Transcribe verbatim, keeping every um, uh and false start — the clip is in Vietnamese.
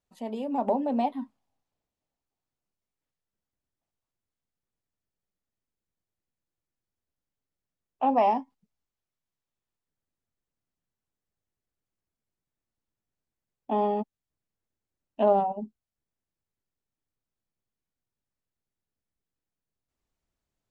Xe điếu mà bốn mươi mét hả? Có vẻ. Ừ. Ừ.